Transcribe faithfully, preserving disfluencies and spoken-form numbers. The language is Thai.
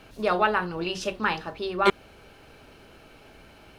เดี๋ยววันหลังหนูรีเช็คใหม่ค่ะพี่ว่า